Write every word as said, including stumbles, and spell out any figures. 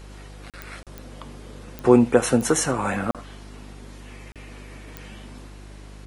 Pour une personne, ça sert à rien.